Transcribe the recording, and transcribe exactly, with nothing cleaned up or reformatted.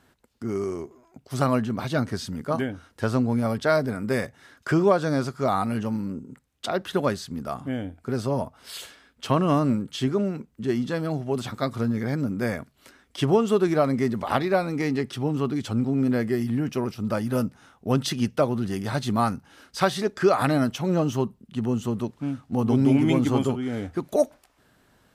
그 구상을 좀 하지 않겠습니까? 네. 대선 공약을 짜야 되는데 그 과정에서 그 안을 좀 짤 필요가 있습니다. 네. 그래서 저는 지금 이제 이재명 후보도 잠깐 그런 얘기를 했는데 기본소득이라는 게 이제 말이라는 게 이제 기본소득이 전 국민에게 일률적으로 준다 이런 원칙이 있다고들 얘기하지만 사실 그 안에는 청년소 기본소득, 음. 뭐 농민, 농민 기본소득, 기본소득 꼭